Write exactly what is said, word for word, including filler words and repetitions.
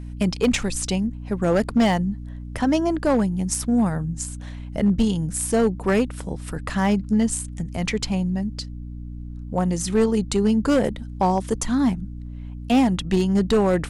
and interesting, heroic men coming and going in swarms, and being so grateful for kindness and entertainment. One is really doing good all the time, and being adored